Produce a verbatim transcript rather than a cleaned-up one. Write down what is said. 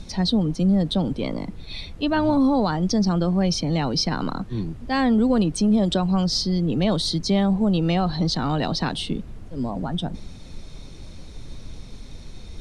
才是我们今天的重点哎。一般问候完正常都会闲聊一下嘛，嗯，但如果你今天的状况是你没有时间，或你没有很想要聊下去，怎么婉转？